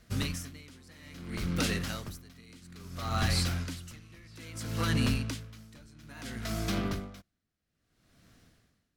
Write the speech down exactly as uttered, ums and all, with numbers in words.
Makes the neighbors angry, but it helps the days go by. Tinder dates are plenty.